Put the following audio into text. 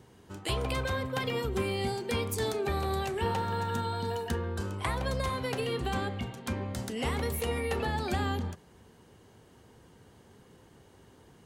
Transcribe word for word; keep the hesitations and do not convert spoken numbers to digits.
Think about what you will be tomorrow. Ever never give up. Never fear your bad luck.